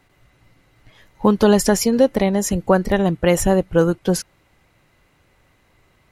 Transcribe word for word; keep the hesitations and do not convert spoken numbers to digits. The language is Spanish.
Junto a la estación de trenes se encuentra la empresa de productos Químicos.